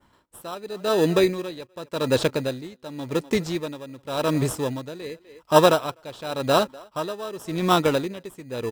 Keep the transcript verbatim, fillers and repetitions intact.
ಸಾವಿರದ ಒಂಬೈನೂರ ಎಪ್ಪತ್ತರ ದಶಕದಲ್ಲಿ ತಮ್ಮ ವೃತ್ತಿ ಜೀವನವನ್ನು ಪ್ರಾರಂಭಿಸುವ ಮೊದಲೇ ಅವರ ಅಕ್ಕ ಶಾರದಾ ಹಲವಾರು ಸಿನಿಮಾಗಳಲ್ಲಿ ನಟಿಸಿದ್ದರು.